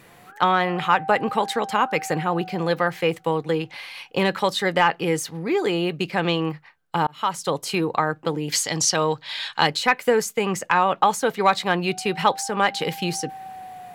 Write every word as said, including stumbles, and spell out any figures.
on hot-button cultural topics and how we can live our faith boldly in a culture that is really becoming uh, hostile to our beliefs. And so uh, check those things out. Also, if you're watching on YouTube, helps so much if you subscribe.